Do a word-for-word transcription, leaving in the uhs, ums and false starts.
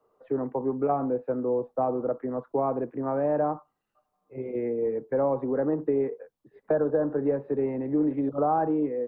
un po' più blanda, essendo stato tra prima squadra e primavera, e, però sicuramente spero sempre di essere negli undici titolari e